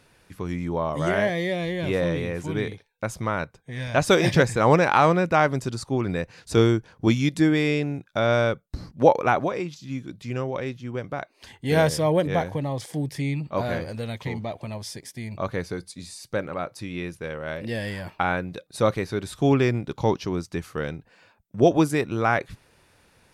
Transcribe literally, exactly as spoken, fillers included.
for who you are, right? Yeah, yeah, yeah. Yeah, fully, yeah. It's fully. a bit. That's mad. Yeah, that's so interesting. I want to, I want to dive into the school in there. So, were you doing uh, what, like, what age did you? Do you know what age you went back? Yeah, yeah so I went yeah. back when I was fourteen. Okay, uh, and then I came cool. back when I was sixteen. Okay, so you spent about two years there, right? Yeah, yeah. And so, okay, so the schooling, the culture was different. What was it like